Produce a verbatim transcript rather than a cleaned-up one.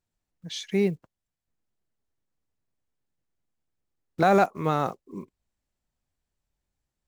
عشرين. لا لا ما